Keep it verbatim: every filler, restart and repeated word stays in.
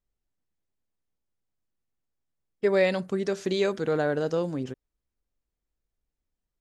Qué bueno, un poquito frío, pero la verdad todo muy rico.